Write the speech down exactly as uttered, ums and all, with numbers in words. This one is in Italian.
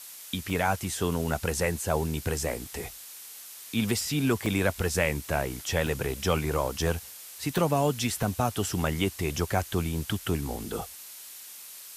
I pirati sono una presenza onnipresente. Il vessillo che li rappresenta, il celebre Jolly Roger, si trova oggi stampato su magliette e giocattoli in tutto il mondo.